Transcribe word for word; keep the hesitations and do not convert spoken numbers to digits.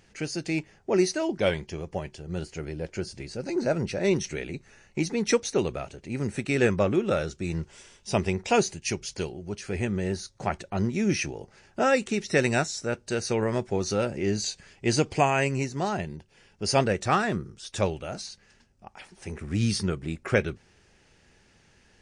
Electricity, well, he's still going to appoint a Minister of Electricity, so things haven't changed, really. He's been chupstill about it. Even Fikile Mbalula has been something close to chupstill, which for him is quite unusual. Uh, he keeps telling us that uh, Cyril Ramaphosa is, is applying his mind. The Sunday Times told us, I think reasonably credible,